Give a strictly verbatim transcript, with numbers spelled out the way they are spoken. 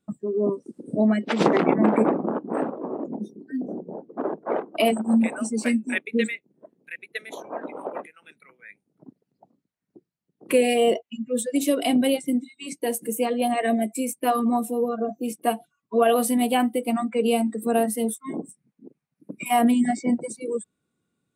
Apruebo o Matrix salieron que el que non, sesenta, repíteme, repíteme su último porque non entrou ben. Que incluso dixo en varias entrevistas que se alguén era machista, homófobo, racista ou algo semellante que non querían que foran seus fans. E a min a xente se gusta